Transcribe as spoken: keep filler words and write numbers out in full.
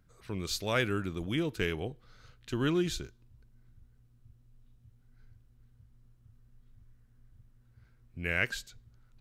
from the slider to the wheel table to release it. Next,